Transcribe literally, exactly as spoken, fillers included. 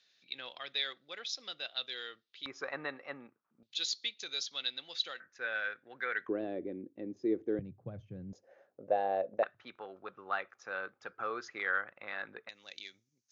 you know, are there, what are some of the other pieces? And then, and just speak to this one, and then we'll start to, we'll go to Greg and, and see if there are any questions that, that people would like to, to pose here, and, and let you